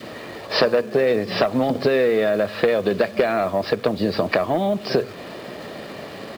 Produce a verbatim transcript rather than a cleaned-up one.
Ça datait, ça remontait à l'affaire de Dakar en septembre mille neuf cent quarante.